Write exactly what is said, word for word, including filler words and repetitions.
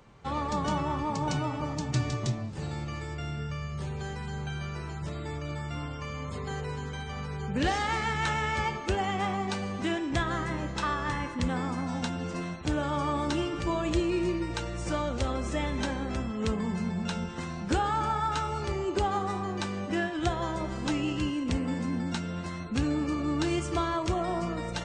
Black, black, the night I've known, longing for you, so lost and alone. Gone, gone, the love we knew. Blue is my world,